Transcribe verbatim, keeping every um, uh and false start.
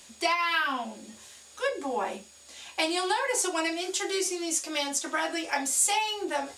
down. Good boy. And you'll notice that when I'm introducing these commands to Bradley, I'm saying them